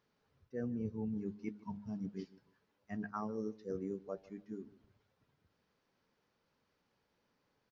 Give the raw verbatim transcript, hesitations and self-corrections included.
Tell me whom you keep company with, and I'll tell you what you do.